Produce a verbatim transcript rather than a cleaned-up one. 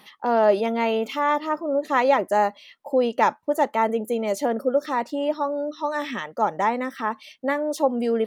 เอ่อยังไงถ้าถ้าคุณลูกค้าอยากจะคุยกับผู้จัดการจริงๆเนี่ยเชิญคุณลูกค้าที่ห้องห้องอาหารก่อนได้นะคะนั่งชมวิวริ